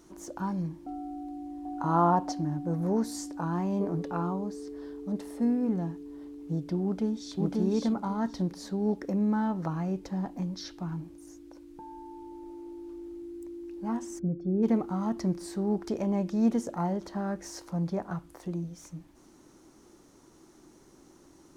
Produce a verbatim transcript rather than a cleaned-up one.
An. Atme bewusst ein und aus und fühle, wie du dich mit jedem Atemzug immer weiter entspannst. Lass mit jedem Atemzug die Energie des Alltags von dir abfließen.